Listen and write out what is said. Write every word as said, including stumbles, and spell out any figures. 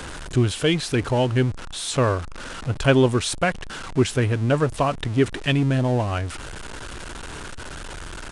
To his face they called him Sir, a title of respect which they had never thought to give to any man alive.